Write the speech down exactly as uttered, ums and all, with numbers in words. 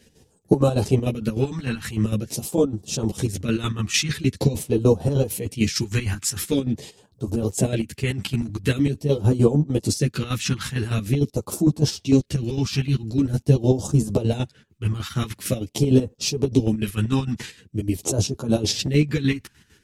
ומהלחימה בדרום ללחימה בצפון, שם חיזבאללה ממשיך לתקוף ללא הרף את יישובי הצפון. דובר צה"ל התקן כי מוקדם יותר היום מטוסי קרב של חיל האוויר תקפו תשתיות טרור של ארגון הטרור חיזבאללה במרחב כפר קילה שבדרום לבנון, במבצע שכלל שני גלי